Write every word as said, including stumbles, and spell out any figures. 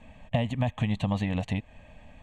Egy, megkönnyítem az életét.